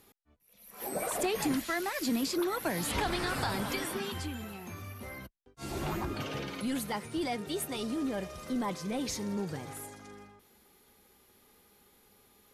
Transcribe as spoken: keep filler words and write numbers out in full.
Stay tuned for Imagination Movers, coming up on Disney Junior. Już za chwilę w Disney Junior Imagination Movers.